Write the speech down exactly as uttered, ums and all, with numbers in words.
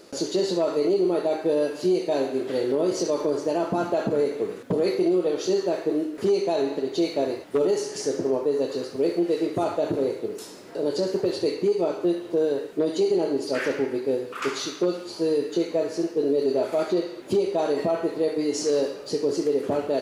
Succesul va veni numai dacă fiecare dintre noi se va considera parte a proiectului. Proiectul nu reușesc dacă fiecare dintre cei care doresc să promoveze acest proiect nu devin parte a proiectului. În această perspectivă, atât noi cei din administrația publică, cât și toți cei care sunt în mediul de afaceri, fiecare în parte trebuie să se considere parte a